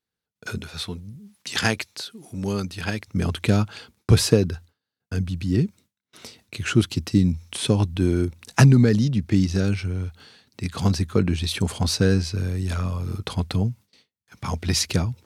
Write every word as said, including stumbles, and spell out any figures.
euh, de façon directe ou moins directe, mais en tout cas possède un bibier, quelque chose qui était une sorte d'anomalie du paysage euh, des grandes écoles de gestion françaises euh, il y a euh, trente ans. Par exemple, l'E S C A,